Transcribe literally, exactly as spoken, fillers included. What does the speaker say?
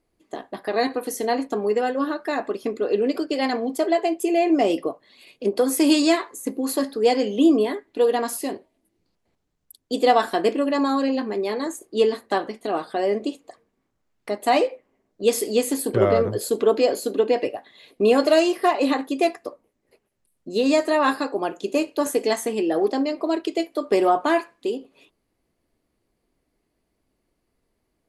Está. Las carreras profesionales están muy devaluadas acá. Por ejemplo, el único que gana mucha plata en Chile es el médico. Entonces ella se puso a estudiar en línea programación y trabaja de programadora en las mañanas y en las tardes trabaja de dentista. ¿Cachai? Y, eso, y esa es su propia, Claro. su propia, su propia pega. Mi otra hija es arquitecto y ella trabaja como arquitecto, hace clases en la U también como arquitecto, pero aparte